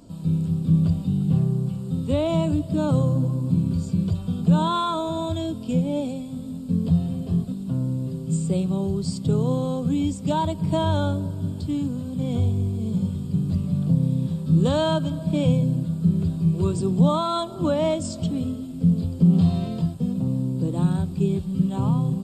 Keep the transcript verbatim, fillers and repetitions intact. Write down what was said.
There it goes, gone again. Same old story's gotta come to an end. Loving him was a one-way street, but I'm getting off.